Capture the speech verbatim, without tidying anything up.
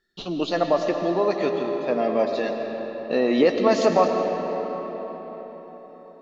Bu sene basketbolda da kötü Fenerbahçe. E, yetmezse bak